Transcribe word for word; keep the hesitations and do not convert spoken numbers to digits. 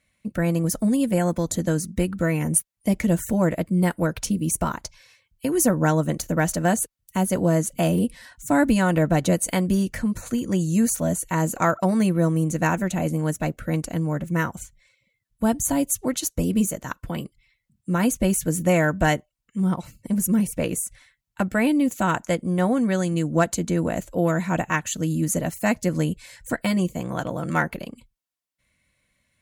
Branding was only available to those big brands that could afford a network T V spot. It was irrelevant to the rest of us, as it was A, far beyond our budgets, and B, completely useless as our only real means of advertising was by print and word of mouth. Websites were just babies at that point. MySpace was there, but, well, it was MySpace. A brand new thought that no one really knew what to do with or how to actually use it effectively for anything, let alone marketing.